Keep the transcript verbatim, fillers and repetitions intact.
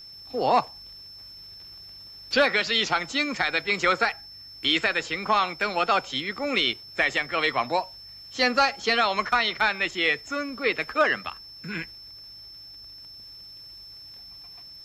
嚯，这可是一场精彩的冰球赛，比赛的情况等我到体育宫里再向各位广播。现在先让我们看一看那些尊贵的客人吧。嗯